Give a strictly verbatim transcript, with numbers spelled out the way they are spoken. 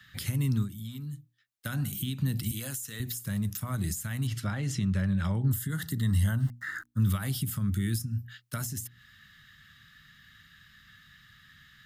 Kenne nur ihn, dann ebnet er selbst deine Pfade. Sei nicht weise in deinen Augen, fürchte den Herrn und weiche vom Bösen. Das ist